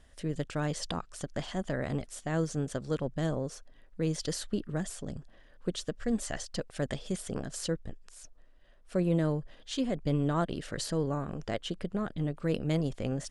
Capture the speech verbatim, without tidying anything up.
through the dry stalks of the heather and its thousands of little bells, raised a sweet rustling, which the princess took for the hissing of serpents. For, you know, she had been naughty for so long that she could not in a great many things